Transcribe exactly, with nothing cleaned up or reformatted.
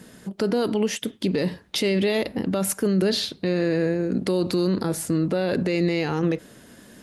noktada buluştuk gibi. Çevre baskındır. Ee, doğduğun aslında D N A'nın